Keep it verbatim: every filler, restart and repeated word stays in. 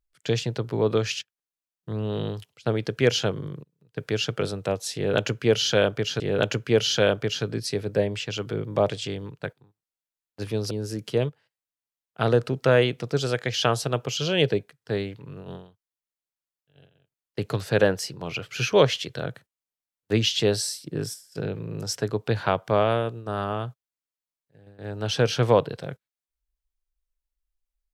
Wcześniej to było dość, przynajmniej te pierwsze, te pierwsze prezentacje, znaczy pierwsze, pierwsze, znaczy pierwsze, pierwsze edycje wydaje mi się, że były bardziej tak związane z językiem, ale tutaj to też jest jakaś szansa na poszerzenie tej, tej, tej konferencji może w przyszłości, tak? Wyjście z, z, z tego P H P a na, na szersze wody, tak?